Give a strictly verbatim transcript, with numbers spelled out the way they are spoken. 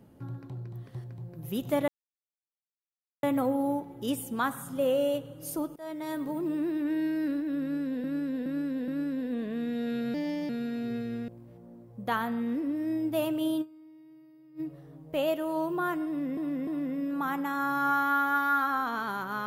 විතරන වූ ඉස්මස්ලේ සුතනබුන් දන් දෙමින් පෙරුමන් මනා